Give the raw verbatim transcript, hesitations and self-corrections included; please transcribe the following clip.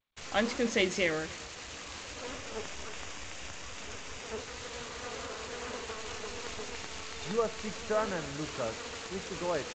I'm just gonna say zero. You hast die Turnen, Lukas. Bist du Deutsch?